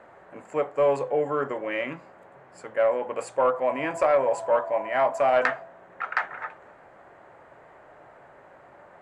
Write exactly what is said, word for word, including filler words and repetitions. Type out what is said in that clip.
and flip those over the wing. So we've got a little bit of sparkle on the inside, a little sparkle on the outside.